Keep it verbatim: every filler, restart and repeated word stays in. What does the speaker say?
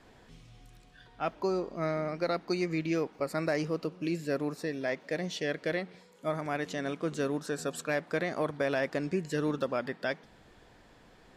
आपको अगर आपको ये वीडियो पसंद आई हो तो प्लीज़ ज़रूर से लाइक करें, शेयर करें और हमारे चैनल को ज़रूर से सब्सक्राइब करें और बेल आइकन भी ज़रूर दबा दें ताकि